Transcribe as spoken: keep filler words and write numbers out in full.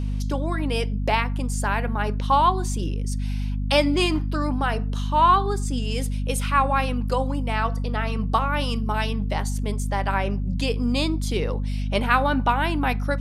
storing it back inside of my policies. And then through my policies is how I am going out and I am buying my investments that I'm getting into, and how I'm buying my crypto